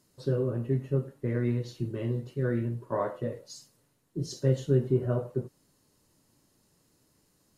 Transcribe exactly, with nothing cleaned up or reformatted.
He also undertook various humanitarian projects, especially to help the